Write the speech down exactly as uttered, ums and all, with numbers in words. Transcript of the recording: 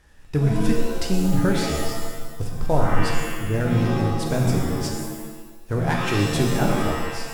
There were fifteen hearses, with applause varying in expensiveness. There were actually two counterparts.